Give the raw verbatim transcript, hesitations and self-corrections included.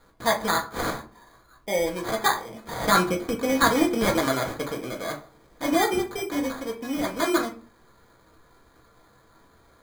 räkna eh, hur det samtidigt hade inte medlemmarna betyder det. Jag vet inte hur det ser ut medlemmarna